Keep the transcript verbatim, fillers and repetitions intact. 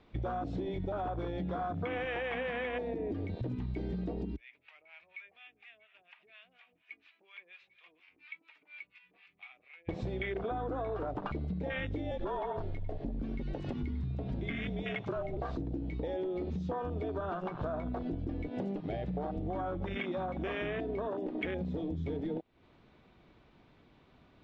Tacita de café. Temprano de mañana ya dispuesto a recibir la aurora que llegó. Y mientras el sol levanta, me pongo al día de lo que sucedió.